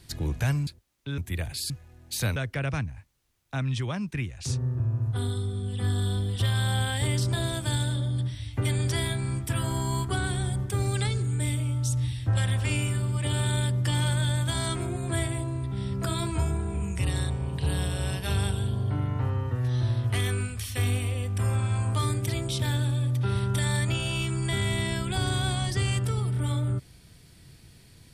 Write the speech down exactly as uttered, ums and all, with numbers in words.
Escoltant Lentiràs. La Caravana, amb Joan Trias. Ara ja és Nadal i ens hem trobat un any més per viure cada moment com un gran regal. Hem fet un bon trinxat, tenim neules i torrons.